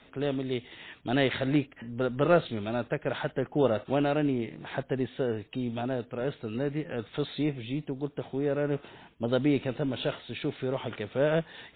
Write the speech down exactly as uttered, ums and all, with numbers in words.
الكلام اللي معناها يخليك بالرسمي معناها تكره حتى الكوره. وانا راني حتى كي معناها ترأست النادي في الصيف جيت وقلت اخويا راني ماذا بيا كان ثم شخص يشوف في روحه الكفاءه